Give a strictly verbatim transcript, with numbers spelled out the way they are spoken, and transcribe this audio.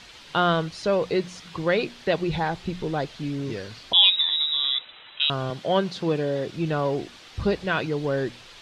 Um, so it's great that we have people like you yes. um, on Twitter, you know, putting out your work,